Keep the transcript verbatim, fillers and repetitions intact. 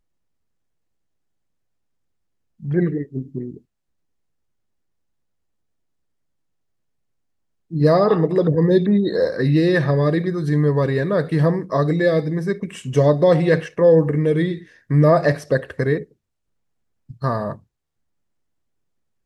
बिल्कुल बिल्कुल। यार मतलब हमें भी अ, ये हमारी भी तो जिम्मेवारी है ना कि हम अगले आदमी से कुछ ज्यादा ही एक्स्ट्रा ऑर्डिनरी ना एक्सपेक्ट करें। हाँ